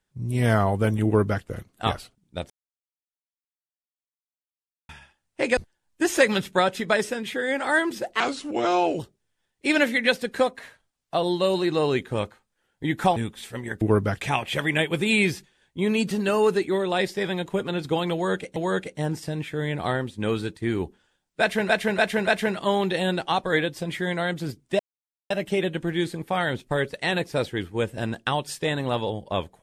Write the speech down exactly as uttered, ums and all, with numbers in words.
Yeah, than you were back then. Oh, yes. That's. Hey, guys. This segment's brought to you by Centurion Arms as well. Even if you're just a cook, a lowly, lowly cook, or you call nukes from your couch every night with ease, you need to know that your life-saving equipment is going to work, work, and Centurion Arms knows it too. Veteran, veteran, veteran, veteran owned and operated, Centurion Arms is de- dedicated to producing firearms parts and accessories with an outstanding level of